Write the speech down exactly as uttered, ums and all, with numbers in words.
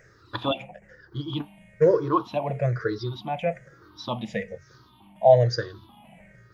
I feel like you know you know what set would have gone crazy in this matchup? Sub disable. All I'm saying.